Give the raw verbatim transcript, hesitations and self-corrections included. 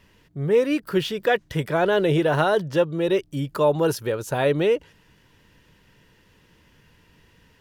मेरी खुशी का ठिकाना नहीं रहा जब मेरे ई कॉमर्स व्यवसाय में